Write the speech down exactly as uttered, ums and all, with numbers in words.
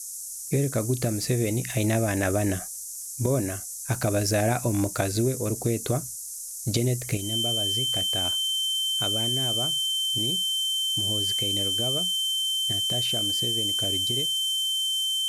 Yoweri Kaguta Museveni aine abaana bana boona akabazaara omu mukazi we orikwetwa Janet Kainembabazi Kataha. Abaana aba ni Muhoozi Kainerugaba, Natasha Museveni Karugire